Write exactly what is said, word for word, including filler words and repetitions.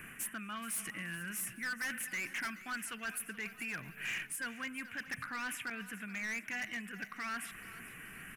the most is, you're a red state, Trump won, so what's the big deal? So when you put the crossroads of America into the cross